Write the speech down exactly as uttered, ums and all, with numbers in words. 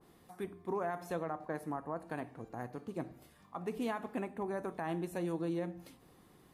Fit pro app से अगर आपका स्मार्ट वॉच कनेक्ट होता है तो ठीक है। अब देखिए यहाँ पे कनेक्ट हो गया तो टाइम भी सही हो गई है।